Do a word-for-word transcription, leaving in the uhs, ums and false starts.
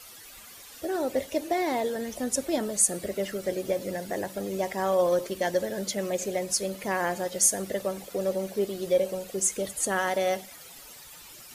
Però perché è bello, nel senso poi a me è sempre piaciuta l'idea di una bella famiglia caotica, dove non c'è mai silenzio in casa, c'è sempre qualcuno con cui ridere, con cui scherzare.